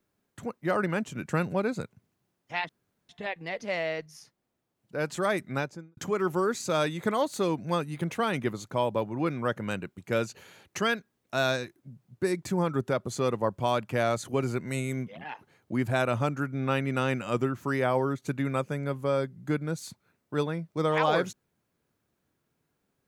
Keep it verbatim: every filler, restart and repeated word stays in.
You already mentioned it, Trent. What is it? Hashtag Netheads. That's right, and that's in the Twitterverse. Uh, you can also, well, you can try and give us a call, but we wouldn't recommend it because Trent, uh, big two hundredth episode of our podcast. What does it mean? Yeah. We've had one hundred ninety-nine other free hours to do nothing of uh, goodness, really, with our hours. lives.